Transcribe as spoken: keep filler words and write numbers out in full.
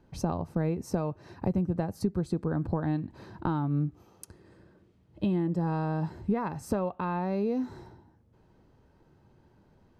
yourself, right? So I think that that's super, super important. Um, and uh, yeah, so I...